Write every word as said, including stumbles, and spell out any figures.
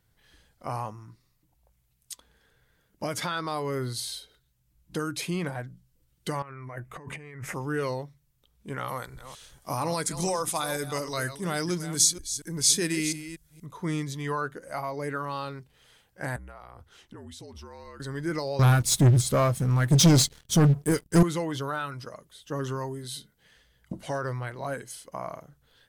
Um, by the time I was thirteen, I'd done like cocaine for real, you know, and uh, I don't like to glorify it, but like, you know, I lived in the, in the city, in Queens, New York, uh, later on. And, uh, you know, we sold drugs and we did all that stupid stuff. And, like, it just, so it, it was always around drugs. Drugs were always a part of my life. Uh,